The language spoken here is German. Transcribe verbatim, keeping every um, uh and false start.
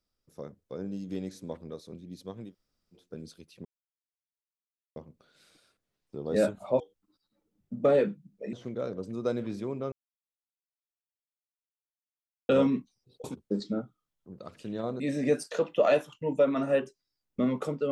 Fall. Weil die wenigsten machen das. Und die, die es machen, die, wenn die es richtig machen. So, weißt ja, du? Auch bei, das ist schon geil. Was sind so deine Visionen dann? Ähm, ne? Mit achtzehn Jahren? Ist jetzt Krypto einfach nur, weil man halt, man bekommt immer